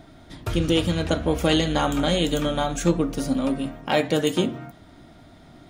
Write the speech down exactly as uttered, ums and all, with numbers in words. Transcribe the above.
কিন্তু এখানে তার প্রোফাইলে নাম নাই, এই জন্য নাম শো করতেছে না। ওকে, আরেকটা দেখি।